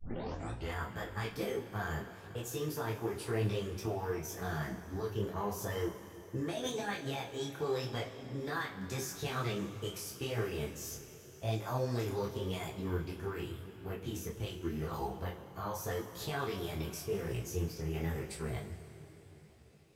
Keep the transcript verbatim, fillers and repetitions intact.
Yeah, but I do, uh, it seems like we're trending towards, uh, looking also, maybe not yet equally, but not discounting experience and only looking at your degree, what piece of paper you hold, but also counting in experience seems to be another trend.